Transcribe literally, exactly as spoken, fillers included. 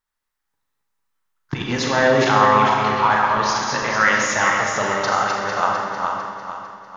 The Israeli army occupied most of the area south of the Litani River.